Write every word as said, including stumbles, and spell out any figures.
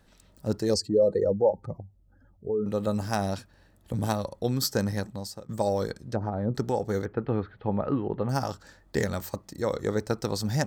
Utan jag ska göra det jag är bra på. Och under den här, de här omständigheterna så var det här är inte bra på. Jag vet inte hur jag ska ta mig ur den här delen för att jag, jag vet inte vad som händer.